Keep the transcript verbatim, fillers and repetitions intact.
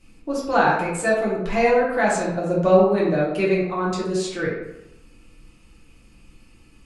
was black except for the paler crescent of the bow window giving onto the street.